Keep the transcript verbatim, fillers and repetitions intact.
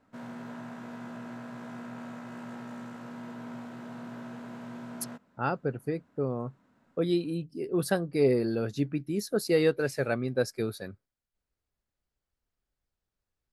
Ah, perfecto. Oye, ¿y qué- usan que los G P Ts o si hay otras herramientas que usen?